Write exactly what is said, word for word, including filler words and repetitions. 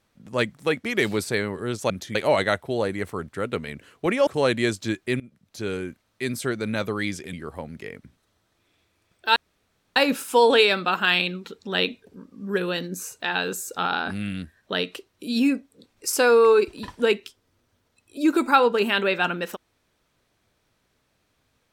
like like B-Dave was saying, it was like, like, oh, I got a cool idea for a Dread domain. What are y'all cool ideas to in to insert the Netherese in your home game? I, I fully am behind like Ruins as uh mm. like you so like you could probably handwave out a mythical